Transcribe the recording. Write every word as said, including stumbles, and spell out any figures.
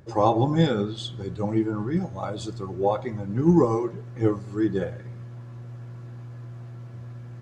The problem is they don't even realize that they're walking a new road every day.